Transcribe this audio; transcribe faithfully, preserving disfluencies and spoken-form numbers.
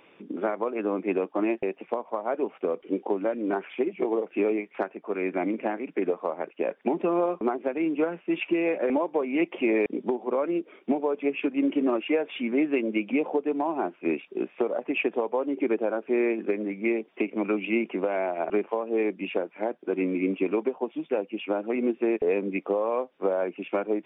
زوال ادامه پیدا کنه اتفاق خواهد افتاد. این کلا نقشه جغرافیای سطح کره زمین تغییر پیدا خواهد کرد. منتها مسئله اینجا هستش که ما با یک بحرانی مواجه شدیم که ناشی از شیوه زندگی خود ما هستش. سرعت شتابانی که به طرف زندگی تکنولوژیک و رفاه بیش از حد داریم میریم جلو، به خصوص در کشورهای مثل امریکا و کشورهای